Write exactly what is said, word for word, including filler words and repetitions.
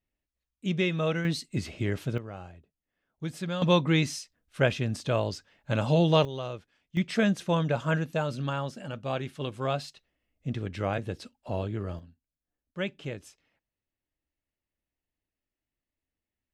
eBay Motors is here for the ride. With some elbow grease, fresh installs, and a whole lot of love, you transformed one hundred thousand miles and a body full of rust into a drive that's all your own. Brake kits